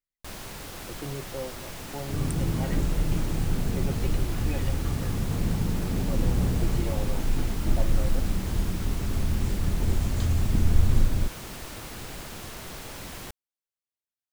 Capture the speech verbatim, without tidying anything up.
逆に言うと、まあ、ここになるんで、継続的に行くようになるので、この日常の当たり前の